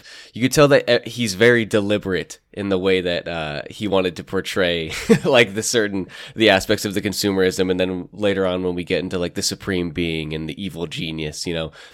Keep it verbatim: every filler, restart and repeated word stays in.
you could tell that he's very deliberate in the way that uh, he wanted to portray like the certain the aspects of the consumerism, and then later on when we get into like the supreme being and the evil genius, you know,